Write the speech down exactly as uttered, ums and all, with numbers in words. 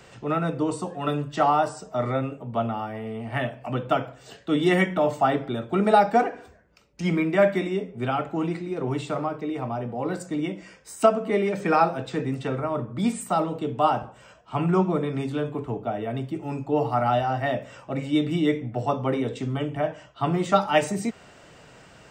उन्होंने दो सौ उनचास रन बनाए हैं अब तक। तो ये है टॉप फाइव प्लेयर। कुल मिलाकर टीम इंडिया के लिए, विराट कोहली के लिए, रोहित शर्मा के लिए, हमारे बॉलर्स के लिए, सबके लिए फिलहाल अच्छे दिन चल रहे हैं। और बीस सालों के बाद हम लोगों ने न्यूजीलैंड को ठोका है, यानी कि उनको हराया है, और ये भी एक बहुत बड़ी अचीवमेंट है। हमेशा आईसीसी